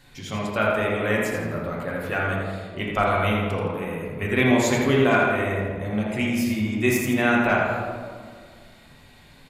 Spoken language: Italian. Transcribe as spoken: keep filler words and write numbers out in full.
Ci sono state violenze, è andato anche alle fiamme il Parlamento, e vedremo se quella è una crisi destinata